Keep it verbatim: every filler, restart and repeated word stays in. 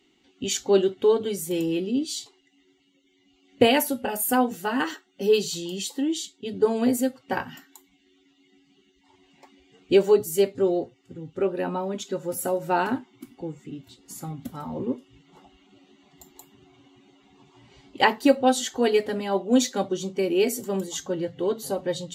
Escolho todos eles, peço para salvar registros e dou um executar. Eu vou dizer para o pro programa onde que eu vou salvar, Covid São Paulo. Aqui eu posso escolher também alguns campos de interesse, vamos escolher todos, só para a gente